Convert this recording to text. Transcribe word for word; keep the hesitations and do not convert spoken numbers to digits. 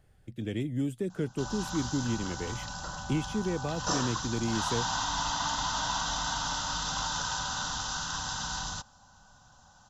Emeklileri yüzde kırk dokuz virgül yirmi beş, işçi ve Bağkur emeklileri ise